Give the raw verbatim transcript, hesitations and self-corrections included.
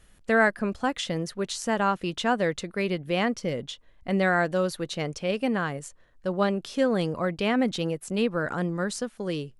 There are complexions which set off each other to great advantage, and there are those which antagonize, the one killing or damaging its neighbor unmercifully.